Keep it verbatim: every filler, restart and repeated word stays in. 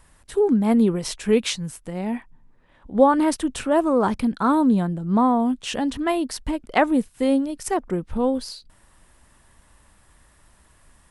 Too many restrictions there. One has to travel like an army on the march and may expect everything except repose.